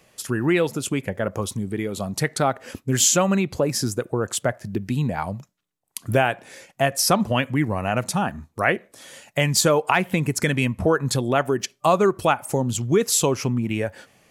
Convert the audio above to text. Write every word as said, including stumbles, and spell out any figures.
three reels this week. I got to post new videos on TikTok. There's so many places that we're expected to be now that at some point we run out of time, right? And so I think it's going to be important to leverage other platforms with social media